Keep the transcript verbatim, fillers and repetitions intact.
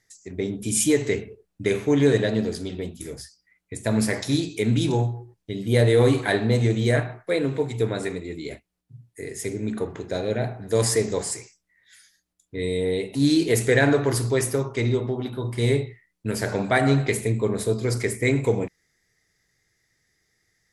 veintisiete de julio del año dos mil veintidós. Estamos aquí en vivo el día de hoy al mediodía, bueno, un poquito más de mediodía, eh, según mi computadora, doce doce. Eh, y esperando, por supuesto, querido público, que nos acompañen, que estén con nosotros, que estén como